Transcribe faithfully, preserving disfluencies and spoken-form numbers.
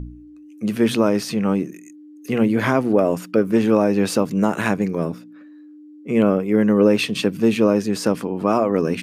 you visualize, you know, you, you know, you have wealth, but visualize yourself not having wealth. You know, you're in a relationship, visualize yourself without a relationship.